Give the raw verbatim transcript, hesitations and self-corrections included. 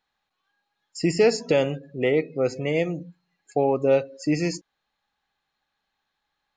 Sisseton Lake was named for the Sisseton River.